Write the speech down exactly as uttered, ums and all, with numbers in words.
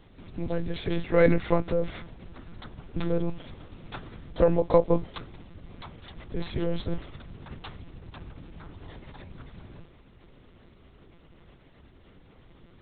like this is right in front of the little thermocouple. This here is the